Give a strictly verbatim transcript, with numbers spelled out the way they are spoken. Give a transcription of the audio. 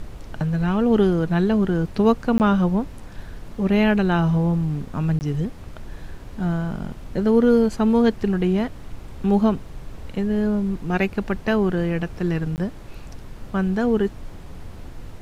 அந்த நாவல் ஒரு நல்ல ஒரு துவக்கமாகவும் உரையாடலாகவும் அமைஞ்சுது. இது ஒரு சமூகத்தினுடைய முகம், இது மறைக்கப்பட்ட ஒரு இடத்துலேருந்து வந்த ஒரு